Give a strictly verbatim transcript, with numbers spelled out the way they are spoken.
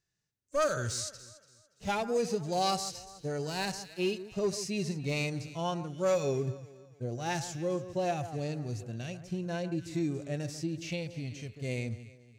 First, Cowboys have lost their last eight postseason games on the road. Their last road playoff win was the nineteen ninety-two N F C Championship game